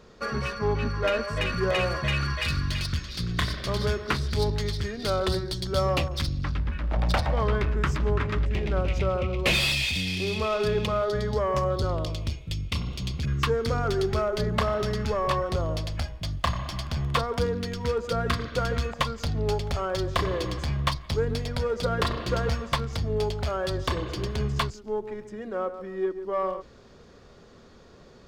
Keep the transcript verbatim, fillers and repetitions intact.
Smoke it like cigar. I make you smoke it in a Rizla. I make you smoke it in a chalwa. We marry marijuana. Say marry, marry, marijuana. Cause when he was a youth I used to smoke Hisense. When he was a youth I used to smoke Hisense. We used to smoke it in a paper.